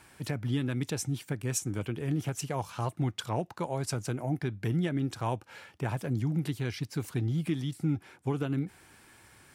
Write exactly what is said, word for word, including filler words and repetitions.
etablieren, damit das nicht vergessen wird. Und ähnlich hat sich auch Hartmut Traub geäußert. Sein Onkel Benjamin Traub, der hat an jugendlicher Schizophrenie gelitten, wurde dann im